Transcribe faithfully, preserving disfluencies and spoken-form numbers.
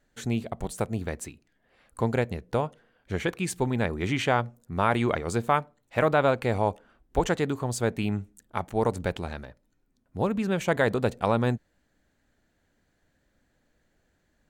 a podstatných vecí. Konkrétne to, že všetky spomínajú Ježiša, Máriu a Jozefa, Heroda Veľkého, počatie Duchom Svätým a pôrod v Betleheme. Mohli by sme však aj dodať element